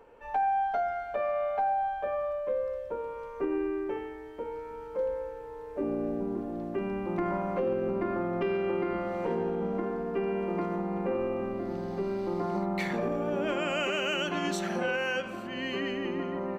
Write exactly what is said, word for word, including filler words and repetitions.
Care is heavy